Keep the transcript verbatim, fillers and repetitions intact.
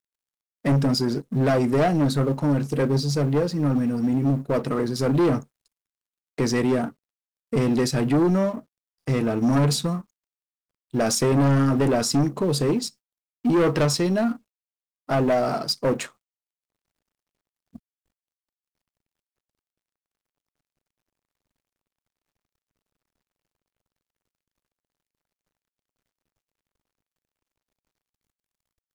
Entonces, la idea no es solo comer tres veces al día, sino al menos mínimo cuatro veces al día, que sería el desayuno, el almuerzo, la cena de las cinco o seis y otra cena a las ocho.